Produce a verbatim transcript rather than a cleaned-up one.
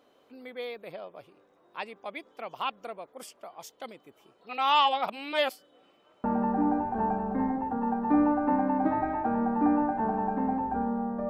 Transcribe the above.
निवेद है वही। आज पवित्र भाद्रव कृष्ण अष्टमी तिथि